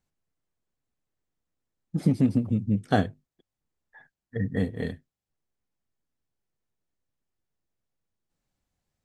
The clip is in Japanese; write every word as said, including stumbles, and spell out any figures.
はい。ええ、ええ、ええ